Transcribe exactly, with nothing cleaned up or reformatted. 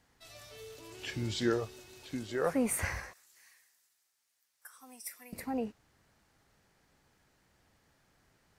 Two zero two zero. Please call me twenty twenty.